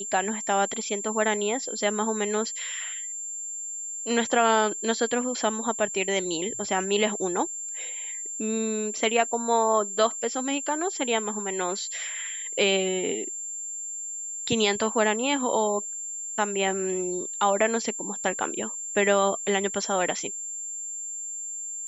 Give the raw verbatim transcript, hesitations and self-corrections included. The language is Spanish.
mexicanos estaba a trescientos guaraníes, o sea, más o menos nuestra, nosotros usamos a partir de mil, o sea, mil es uno. Mm, sería como dos pesos mexicanos, sería más o menos eh, quinientos guaraníes o también, ahora no sé cómo está el cambio, pero el año pasado era así.